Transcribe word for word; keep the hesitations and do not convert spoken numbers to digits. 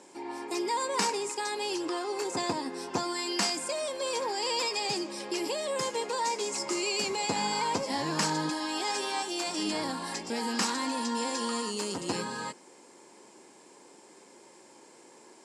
And nobody's coming closer, but when they see me winning, you hear everybody screaming. Everyone do yeah, yeah, yeah, yeah. Praising my name, yeah, yeah, yeah, yeah.